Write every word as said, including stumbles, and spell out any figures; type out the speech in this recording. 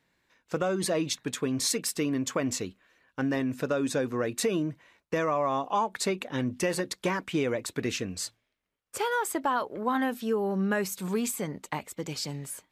For those aged between sixteen and twenty, and then for those over eighteen, there are our Arctic and Desert Gap Year expeditions. Tell us about one of your most recent expeditions.